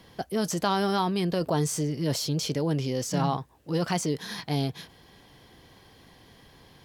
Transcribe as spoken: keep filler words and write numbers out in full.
又直到又要面对官司有刑期的问题的时候，嗯、我又开始诶。